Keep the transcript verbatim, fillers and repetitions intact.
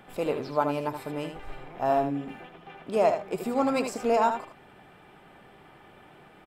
feel it was runny enough for me. Um, yeah, if you want to mix the glitter,